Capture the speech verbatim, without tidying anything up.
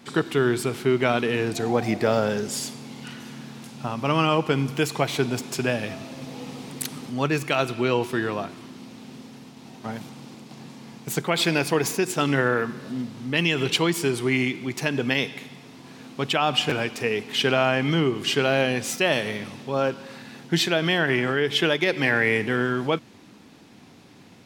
descriptors of who God is or what he does. Uh, but I want to open this question this today. What is God's will for your life? Right? It's a question that sort of sits under many of the choices we, we tend to make. What job should I take? Should I move? Should I stay? What? Who should I marry? Or should I get married? Or what